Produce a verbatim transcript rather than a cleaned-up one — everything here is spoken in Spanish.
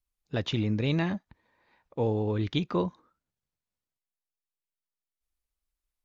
la Chilindrina o el Kiko.